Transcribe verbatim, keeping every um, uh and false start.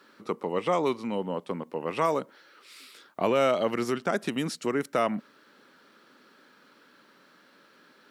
То поважали один одного, а то не поважали. Але в результаті він створив там